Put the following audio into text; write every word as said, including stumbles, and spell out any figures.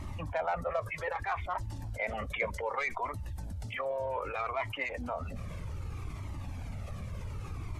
instalando la primera casa en un tiempo récord. Yo la verdad es que no,